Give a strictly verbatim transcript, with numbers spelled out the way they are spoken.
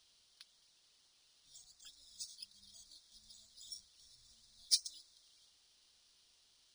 La batalla es recordada en la obra de Theodor Nestor.